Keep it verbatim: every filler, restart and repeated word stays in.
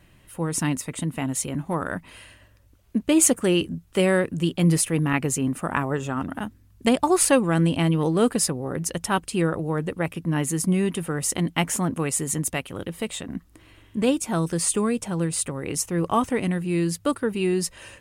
for science fiction, fantasy, and horror. Basically, they're the industry magazine for our genre. They also run the annual Locus Awards, a top-tier award that recognizes new, diverse, and excellent voices in speculative fiction. They tell the storyteller's stories through author interviews, book reviews,